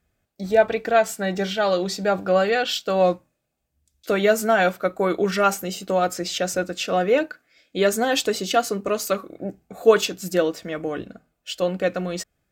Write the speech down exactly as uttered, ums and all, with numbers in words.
я прекрасно держала у себя в голове, что то я знаю, в какой ужасной ситуации сейчас этот человек, и я знаю, что сейчас он просто хочет сделать мне больно, что он к этому и...